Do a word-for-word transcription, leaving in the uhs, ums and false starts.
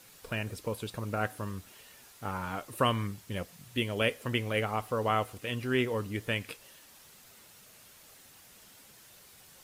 plan because Polster's coming back from uh, from you know being a leg from being laid off for a while with injury, or do you think